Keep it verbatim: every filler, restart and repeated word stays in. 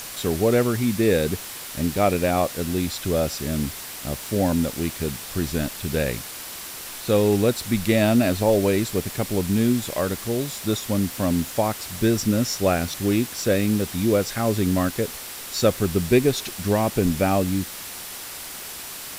or whatever he did and got it out at least to us in a form that we could present today. So let's begin, as always, with a couple of news articles. This one from Fox Business last week, saying that the U S housing market suffered the biggest drop in value